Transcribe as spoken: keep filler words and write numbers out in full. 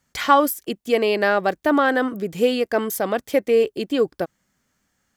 House इत्यनेन वर्तमानं विधेयकं समर्थ्यते इति उक्तम्।